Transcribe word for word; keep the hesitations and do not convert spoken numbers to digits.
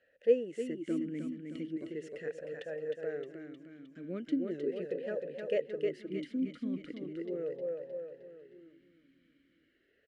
Please, said Dummling, taking off his cap and returning the phone. I want to know if you can help me to get the most beautiful carpet in the world.